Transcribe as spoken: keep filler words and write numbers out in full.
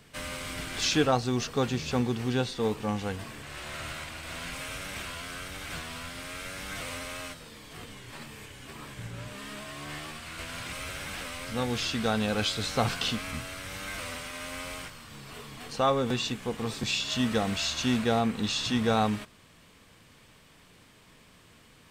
Trzy razy uszkodzić w ciągu dwudziestu okrążeń. Znowu ściganie reszty stawki. Cały wyścig po prostu ścigam, ścigam i ścigam.